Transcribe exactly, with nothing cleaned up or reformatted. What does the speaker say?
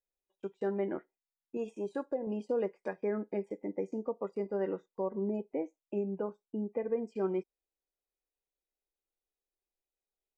construcción menor. Y sin su permiso le extrajeron el setenta y cinco por ciento de los cornetes en dos intervenciones.